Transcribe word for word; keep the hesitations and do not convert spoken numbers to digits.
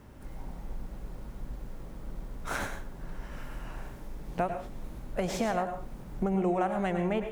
แล้วไอ้เชี่ยแล้วมึงรู้แล้วทำไมมึงไม่